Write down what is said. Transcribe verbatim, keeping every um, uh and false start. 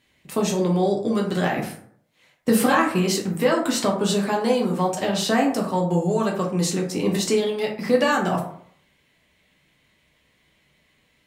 van John de Mol om het bedrijf. De vraag is welke stappen ze gaan nemen, want er zijn toch al behoorlijk wat mislukte investeringen gedaan dan.